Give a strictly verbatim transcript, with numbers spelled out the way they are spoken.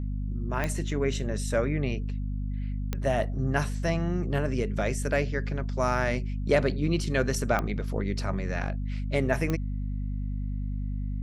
my situation is so unique that nothing, none of the advice that I hear can apply. Yeah, but you need to know this about me before you tell me that. And nothing